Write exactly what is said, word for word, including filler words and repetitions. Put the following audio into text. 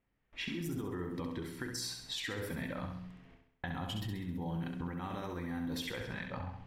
She is the daughter of Doctor Fritz Stroeffenader and Argentinian-born Renata Leander Stroeffenader.